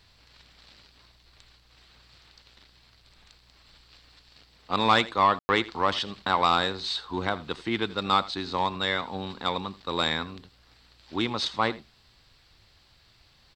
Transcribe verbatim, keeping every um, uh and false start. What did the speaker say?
Unlike our great Russian allies who have defeated the Nazis on their own element, the land, we must fight